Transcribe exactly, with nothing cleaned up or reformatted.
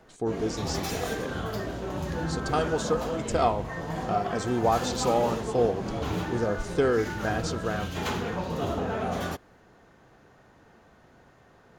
for businesses out there. So time will certainly tell uh, as we watch this all unfold with our third massive roundtable.